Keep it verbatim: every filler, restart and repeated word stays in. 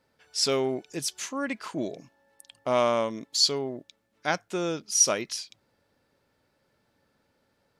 So it's pretty cool. Um, so at the site,